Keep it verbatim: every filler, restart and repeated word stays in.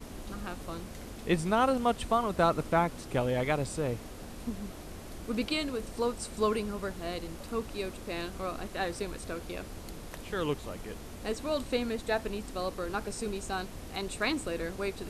I'll have fun. It's not as much fun without the facts, Kelly, I gotta say. We begin with floats floating overhead in Tokyo, Japan. Or I, I assume it's Tokyo. Sure looks like it. As world-famous Japanese developer Nakasumi-san and translator wave to the